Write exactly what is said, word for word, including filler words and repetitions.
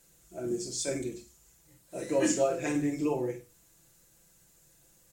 and is ascended at God's right hand in glory.